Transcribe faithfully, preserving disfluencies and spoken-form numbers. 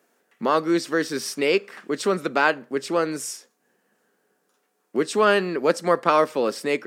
Mongoose versus snake. Which one's the bad? Which one's... Which one... What's more powerful, a snake